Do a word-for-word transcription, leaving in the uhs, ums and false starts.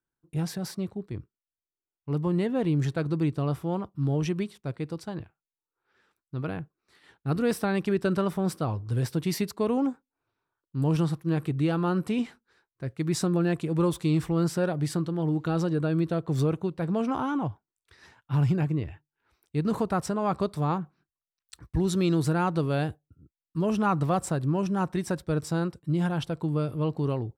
ja si asi nekúpim. Lebo neverím, že tak dobrý telefón môže byť v takejto cene. Dobre? Na druhej strane, keby ten telefón stál dvestotisíc korún, možno sa tu nejaké diamanty, tak keby som bol nejaký obrovský influencer, aby som to mohol ukázať a daj mi to ako vzorku, tak možno áno. Ale inak nie. Jednoducho tá cenová kotva plus minus rádové, možná dvadsať, možná tridsať percent nehráš takú veľkú rolu.